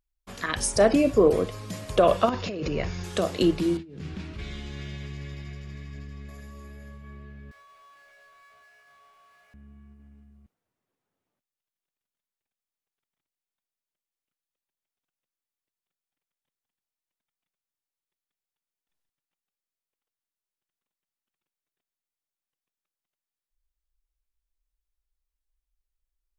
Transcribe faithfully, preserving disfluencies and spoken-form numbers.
at study abroad dot arcadia dot e d u.